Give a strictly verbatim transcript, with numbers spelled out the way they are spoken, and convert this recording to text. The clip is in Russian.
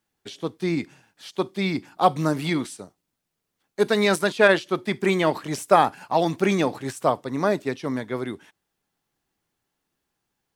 что ты, что ты обновился. Это не означает, что ты принял Христа, а Он принял Христа. Понимаете, о чем я говорю?